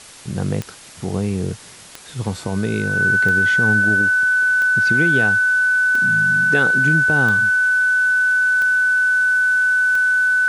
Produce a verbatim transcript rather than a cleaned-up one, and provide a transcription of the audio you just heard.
d'un maître qui pourrait euh, se transformer, euh, le cas échéant, en gourou. Donc, si vous voulez, il y a d'une part